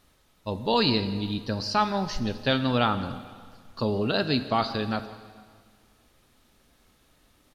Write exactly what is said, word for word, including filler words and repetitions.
Oboje mieli tę samą śmiertelną ranę koło lewej pachy nad